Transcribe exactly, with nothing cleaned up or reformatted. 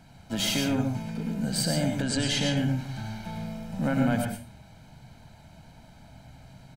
The shoe, put in the same position, run my